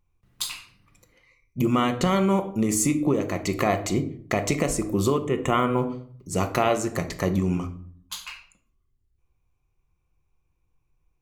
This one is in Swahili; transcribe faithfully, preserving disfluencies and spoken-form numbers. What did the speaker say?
Jumatano ni siku ya katikati katika siku zote tano za kazi katika juma.